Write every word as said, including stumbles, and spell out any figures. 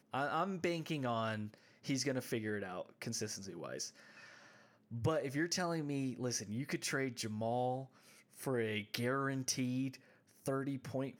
I, I'm banking on he's going to figure it out consistency-wise. But if you're telling me, listen, you could trade Jamal for a guaranteed thirty point